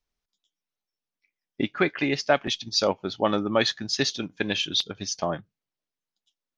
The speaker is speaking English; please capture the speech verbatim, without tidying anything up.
He quickly established himself as one of the most consistent finishers of his time.